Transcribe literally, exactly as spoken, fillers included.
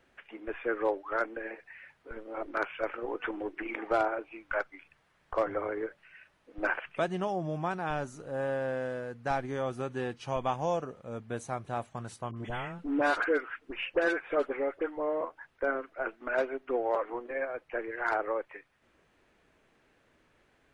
مثل روغن و مصرف اتومبیل و از این قبیل کالاهای نفتی. بعد اینا عموما از دریای آزاد چابهار به سمت افغانستان میرن؟ نه خیر، بیشتر صادرات ما در از مرز دوقارونه از طریق هراته.